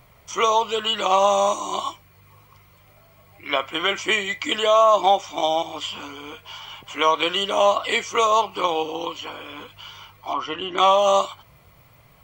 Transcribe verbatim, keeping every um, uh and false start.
Fleur de lilas, la plus belle fille qu'il y a en France. Fleur de lilas et fleur de rose, Angelina.